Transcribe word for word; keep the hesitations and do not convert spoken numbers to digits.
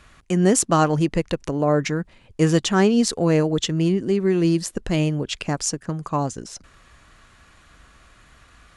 In this bottle, he picked up the larger, is a Chinese oil which immediately relieves the pain which capsicum causes.